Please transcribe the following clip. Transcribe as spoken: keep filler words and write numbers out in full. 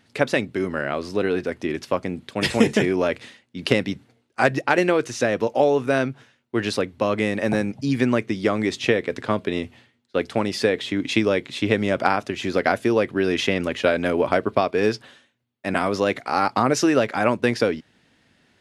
kept saying boomer. I was literally like, dude, it's fucking twenty twenty-two. Like, you can't be. I, I didn't know what to say, but all of them were just like bugging. And then even like the youngest chick at the company, like twenty-six, she she like she hit me up after. She was like, I feel like really ashamed. Like, should I know what hyperpop is? And I was like, I, honestly, like, I don't think so.